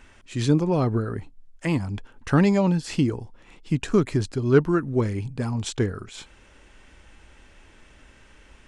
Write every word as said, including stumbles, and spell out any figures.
She's in the library. And, turning on his heel, he took his deliberate way downstairs.